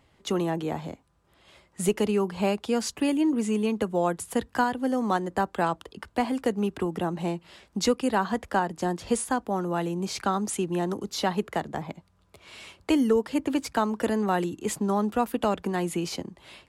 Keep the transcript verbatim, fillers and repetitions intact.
ਚੁਣਿਆ ਗਿਆ ਹੈ। ਜ਼ਿਕਰਯੋਗ ਹੈ ਕਿ ਆਸਟ੍ਰੇਲੀਅਨ ਰੈਜ਼ੀਲੀਐਂਟ ਅਵਾਰਡ ਸਰਕਾਰ ਵੱਲੋਂ ਮਾਨਤਾ ਪ੍ਰਾਪਤ ਇੱਕ ਪਹਿਲਕਦਮੀ ਪ੍ਰੋਗਰਾਮ ਹੈ ਜੋ ਕਿ ਰਾਹਤ ਕਾਰਜਾਂ 'ਚ ਹਿੱਸਾ ਪਾਉਣ ਵਾਲੇ ਨਿਸ਼ਕਾਮ ਸੇਵੀਆਂ ਨੂੰ ਉਤਸ਼ਾਹਿਤ ਕਰਦਾ ਹੈ ਤੇ ਲੋਕ ਹਿੱਤ ਵਿੱਚ ਕੰਮ ਕਰਨ ਵਾਲੀ ਇਸ ਨਾਨ ਪ੍ਰੋਫਿਟ ਆਰਗੇਨਾਈਜੇਸ਼ਨ